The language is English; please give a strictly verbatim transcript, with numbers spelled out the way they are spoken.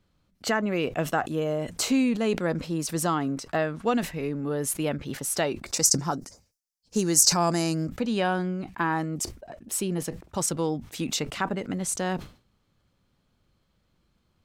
January of that year, two Labour M Ps resigned, uh, one of whom was the M P for Stoke, Tristram Hunt. He was charming, pretty young, and seen as a possible future cabinet minister.